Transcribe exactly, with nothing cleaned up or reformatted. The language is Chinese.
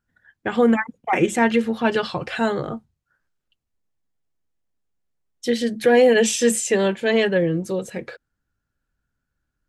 然后哪里改一下这幅画就好看了。就是专业的事情啊，专业的人做才可。